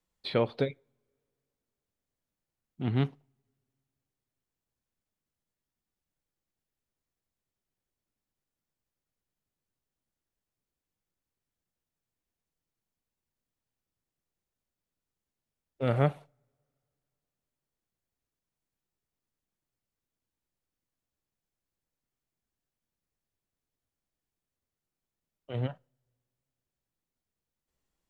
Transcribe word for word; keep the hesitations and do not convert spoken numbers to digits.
Ich auch denke. Mhm. Aha. Mhm.